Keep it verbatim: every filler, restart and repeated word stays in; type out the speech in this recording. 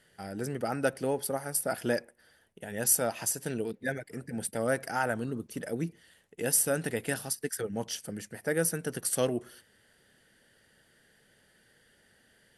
آه، لازم يبقى عندك اللي هو بصراحه لسه اخلاق. يعني لسه حسيت ان اللي قدامك انت مستواك اعلى منه بكتير قوي، لسه انت كده كده خلاص تكسب الماتش، فمش محتاج لسه انت تكسره.